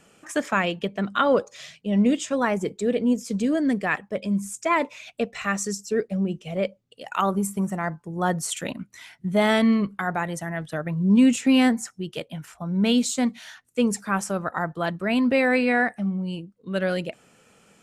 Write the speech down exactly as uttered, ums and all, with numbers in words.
detoxify, get them out, you know, neutralize it, do what it needs to do in the gut. But instead, it passes through and we get it, all these things in our bloodstream. Then our bodies aren't absorbing nutrients. We get inflammation. Things cross over our blood-brain barrier, and we literally get